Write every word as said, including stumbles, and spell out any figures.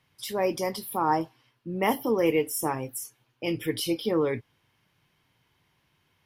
to identify methylated sites in particular.